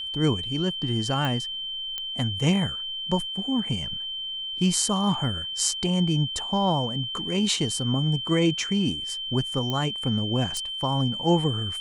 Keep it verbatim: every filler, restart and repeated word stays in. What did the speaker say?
Through it he lifted his eyes, and there, before him, he saw her standing tall and gracious among the gray trees, with the light from the west falling over her